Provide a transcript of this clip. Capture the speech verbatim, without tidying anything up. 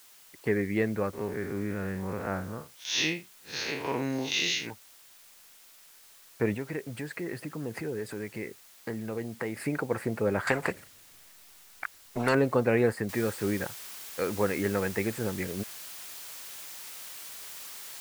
que viviendo a tu... ¿no? Sí, sí, muchísimo. Pero yo creo, yo es que estoy convencido de eso, de que el noventa y cinco por ciento de la gente no le encontraría el sentido a su vida. Bueno, y el noventa y ocho por ciento también.